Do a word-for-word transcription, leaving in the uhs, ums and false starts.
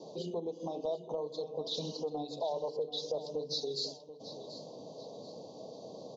useful if my web browser could synchronize all of its preferences.